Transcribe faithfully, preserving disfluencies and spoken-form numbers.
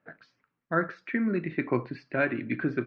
aspects are extremely difficult to study because of